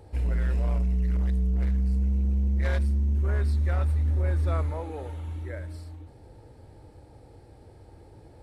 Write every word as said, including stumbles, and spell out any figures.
Twitter, well, you know, it's Twiz. Yes, Twiz, Galaxy Twiz uh, Mobile, yes.